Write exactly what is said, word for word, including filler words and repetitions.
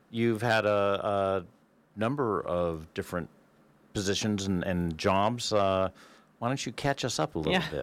You've had a, a number of different positions and, and jobs. Uh, why don't you catch us up a little yeah. bit?